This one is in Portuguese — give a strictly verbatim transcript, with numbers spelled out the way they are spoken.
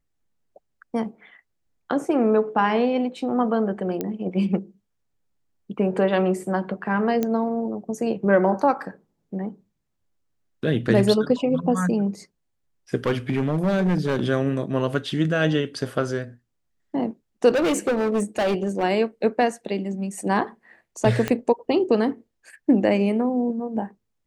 É. Assim, meu pai, ele tinha uma banda também, né? Ele tentou já me ensinar a tocar, mas não, não consegui. Meu irmão toca, né? Aí, pede Mas pra eu você nunca tive uma vaga. paciência. Você pode pedir uma vaga, já, já é um- uma nova atividade aí pra você fazer. É. Toda vez que eu vou visitar eles lá, eu, eu peço pra eles me ensinar, só que eu fico pouco tempo, né? Daí não, não dá.